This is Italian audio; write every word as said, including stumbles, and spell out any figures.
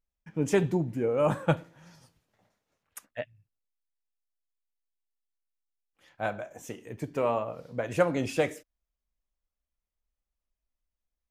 Non c'è dubbio, no? Eh. Eh beh, sì, è tutto beh, diciamo che in Shakes